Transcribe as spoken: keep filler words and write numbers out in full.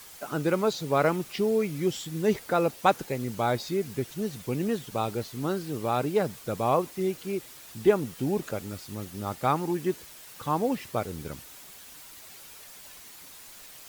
أندرمس ورم چھُ یُس نٔہۍ کلہٕ پتہٕ کنہِ باسہِ دٔچھنِس بۄنمِس باگس منٛز واریاہ دباو تہِ ہیٚکہِ ڈٮ۪م دوٗر کرنس منٛز ناکام روٗزِتھ خاموش پرندرم